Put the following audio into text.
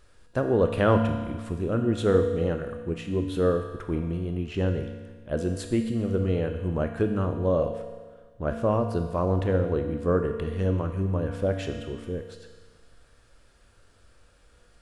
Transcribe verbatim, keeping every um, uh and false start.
That will account to you for the unreserved manner which you observed between me and Eugenie, as in speaking of the man whom I could not love, my thoughts involuntarily reverted to him on whom my affections were fixed.